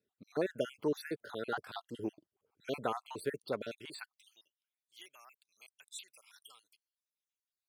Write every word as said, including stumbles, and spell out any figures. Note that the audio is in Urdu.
میں دانتوں سے کھانا کھاتی ہوں، میں دانتوں سے چبا بھی سکتی ہوں، یہ بات میں اچھی طرح جانتی ہوں۔